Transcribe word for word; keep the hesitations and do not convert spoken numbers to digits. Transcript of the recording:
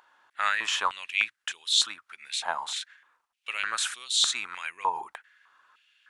I shall not eat or sleep in this house, but I must first see my road.